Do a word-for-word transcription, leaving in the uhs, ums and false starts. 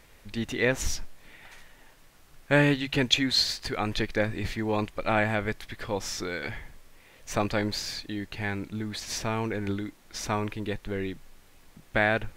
D T S. Uh, you can choose to uncheck that if you want, but I have it because uh, sometimes you can lose the sound and the lo sound can get very bad